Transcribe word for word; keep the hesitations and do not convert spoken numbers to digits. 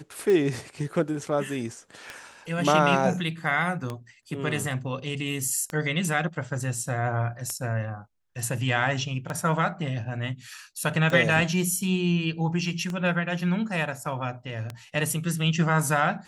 feio que quando eles fazem isso. Eu achei meio Mas, complicado que, por hum, exemplo, eles organizaram para fazer essa, essa, essa viagem para salvar a Terra, né? Só que, na é, verdade, esse, o objetivo, na verdade, nunca era salvar a Terra. Era simplesmente vazar